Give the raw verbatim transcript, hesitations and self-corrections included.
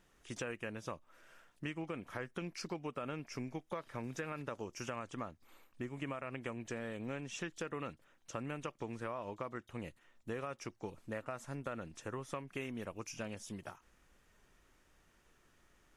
기자회견에서 미국은 갈등 추구보다는 중국과 경쟁한다고 주장하지만 미국이 말하는 경쟁은 실제로는 전면적 봉쇄와 억압을 통해 내가 죽고 내가 산다는 제로섬 게임이라고 주장했습니다.